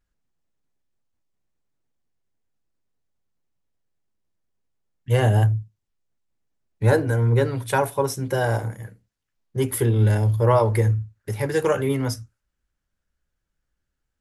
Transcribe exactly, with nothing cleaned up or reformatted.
ياه. بجد انا بجد ما كنتش عارف خالص انت يعني ليك في القراءة وكده. بتحب تقرأ لمين مثلا؟